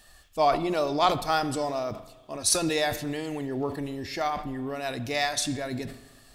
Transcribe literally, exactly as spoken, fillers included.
Thought, you know, a lot of times on a on a Sunday afternoon when you're working in your shop and you run out of gas, you got to get